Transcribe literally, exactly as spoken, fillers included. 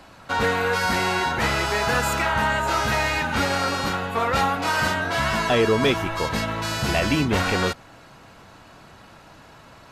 Aeroméxico, la línea que nos